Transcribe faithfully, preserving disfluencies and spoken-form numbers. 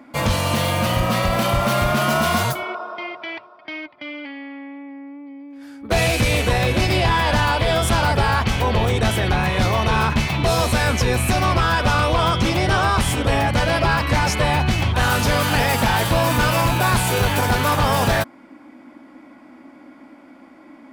実質の毎晩を君の全てで爆破して単純明快こんなもんだすったもので